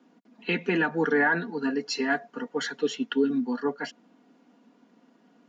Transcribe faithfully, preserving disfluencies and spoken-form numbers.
Epe laburrean udaletxeak proposatu zituen borroka sareak.